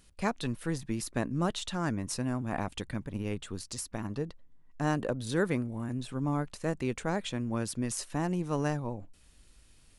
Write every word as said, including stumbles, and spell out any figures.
Captain Frisbee spent much time in Sonoma after Company H was disbanded, and observing ones remarked that the attraction was Miss Fanny Vallejo.